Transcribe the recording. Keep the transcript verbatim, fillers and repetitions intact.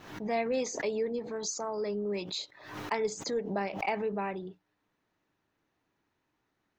There is a universal language understood by everybody.